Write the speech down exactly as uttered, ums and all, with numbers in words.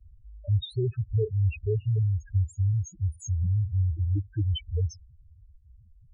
Ein Stellvertretender Sprecher des Konzerns ist zu diesem Bericht gesprochen.